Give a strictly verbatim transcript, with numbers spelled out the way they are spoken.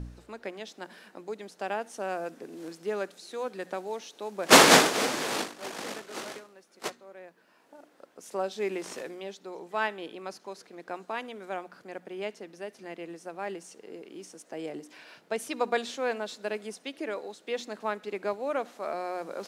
Мы, конечно, будем стараться сделать все для того, чтобы договоренности, которые сложились между вами и московскими компаниями в рамках мероприятия, обязательно реализовались и состоялись. Спасибо большое, наши дорогие спикеры. Успешных вам переговоров.